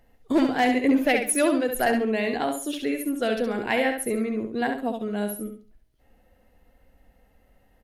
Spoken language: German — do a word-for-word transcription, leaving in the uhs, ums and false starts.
Um eine Infektion mit Salmonellen auszuschließen, sollte man Eier zehn Minuten lang kochen lassen.